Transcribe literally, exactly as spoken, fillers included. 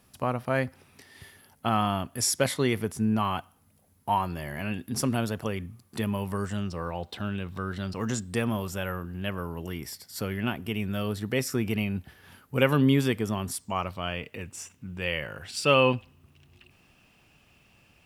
Spotify, uh, especially if it's not on there. And, and sometimes I play demo versions or alternative versions or just demos that are never released. So you're not getting those. You're basically getting whatever music is on Spotify, it's there. So